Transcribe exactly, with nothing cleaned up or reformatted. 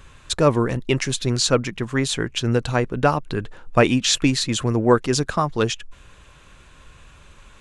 Discover an interesting subject of research in the type adopted by each species when the work is accomplished.